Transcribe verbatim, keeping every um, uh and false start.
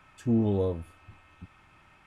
tool of